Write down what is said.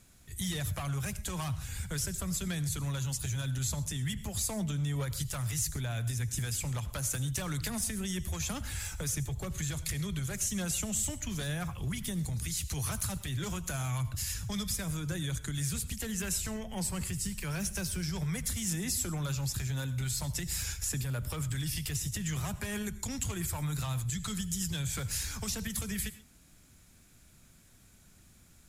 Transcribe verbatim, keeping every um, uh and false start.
hier par le rectorat. Cette fin de semaine, selon l'Agence régionale de santé, huit pour cent de néo-aquitains risquent la désactivation de leur passe sanitaire le quinze février prochain. C'est pourquoi plusieurs créneaux de vaccination sont ouverts, week-end compris, pour rattraper le retard. On observe d'ailleurs que les hospitalisations en soins critiques restent à ce jour maîtrisées, selon l'Agence régionale de santé. C'est bien la preuve de l'efficacité du rappel contre les formes graves du covid dix-neuf. Au chapitre des faits